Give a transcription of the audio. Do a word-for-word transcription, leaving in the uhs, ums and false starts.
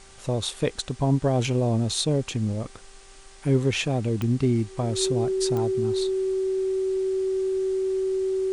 thus fixed upon Bragelonna's searching look, overshadowed indeed by a slight sadness.